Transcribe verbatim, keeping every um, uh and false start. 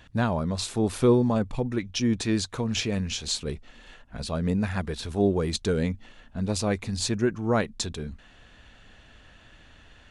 Now I must fulfill my public duties conscientiously, as I'm in the habit of always doing, and as I consider it right to do.